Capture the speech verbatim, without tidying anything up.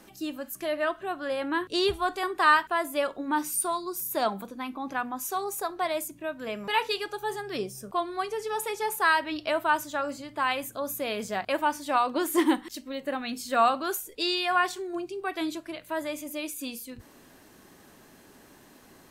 Aqui vou descrever o problema e vou tentar fazer uma solução. Vou tentar encontrar uma solução para esse problema. Pra que que eu tô fazendo isso? Como muitos de vocês já sabem, eu faço jogos digitais, ou seja, eu faço jogos, tipo literalmente jogos, e eu acho muito importante eu fazer esse exercício.